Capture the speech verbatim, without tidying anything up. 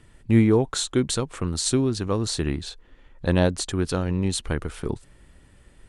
New York scoops up from the sewers of other cities and adds to its own newspaper filth.